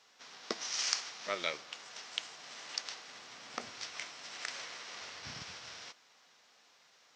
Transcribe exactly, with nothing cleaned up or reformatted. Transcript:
al lado.